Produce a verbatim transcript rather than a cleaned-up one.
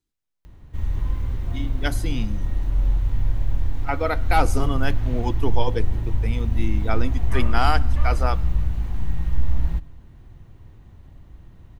E assim, agora casando, né, com outro hobby aqui que eu tenho de, além de treinar, de casa